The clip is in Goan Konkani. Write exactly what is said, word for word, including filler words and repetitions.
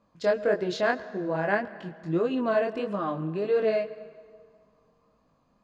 हिमाचल प्रदेशांत हुंवारान कितल्यो इमारती व्हांवन गेल्यो रे.